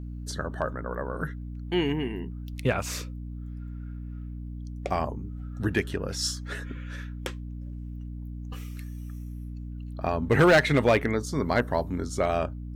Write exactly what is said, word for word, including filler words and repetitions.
in her apartment or whatever. Mm-hmm. Yes. Um, ridiculous. um, but her reaction of like, and this isn't my problem, is uh,